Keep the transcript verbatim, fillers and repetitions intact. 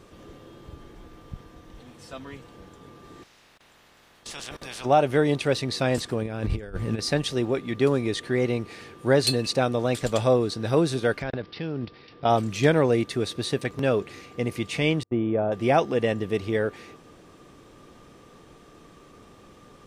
Summary. So there's a lot of very interesting science going on here, and essentially what you're doing is creating resonance down the length of a hose, and the hoses are kind of tuned um, generally to a specific note, and if you change the uh, the outlet end of it here,